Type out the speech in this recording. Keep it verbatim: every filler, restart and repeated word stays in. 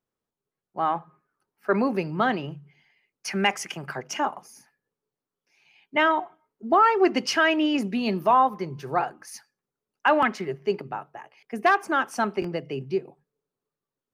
Well, for moving money to Mexican cartels. Now, why would the Chinese be involved in drugs? I want you to think about that, because that's not something that they do.